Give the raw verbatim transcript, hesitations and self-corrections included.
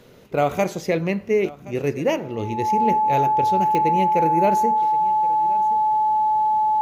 trabajar socialmente y retirarlos y decirles a las personas que tenían que retirarse